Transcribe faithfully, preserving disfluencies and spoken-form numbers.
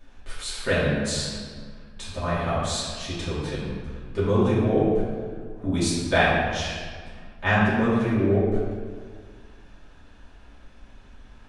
Friends, to thy house, she told him, the Mollywop, who is the badge, and the Mollywop